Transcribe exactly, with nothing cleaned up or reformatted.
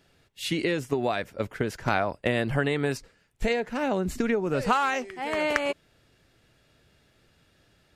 She is the wife of Chris Kyle, and her name is Taya Kyle in studio with us. Hi. Hey.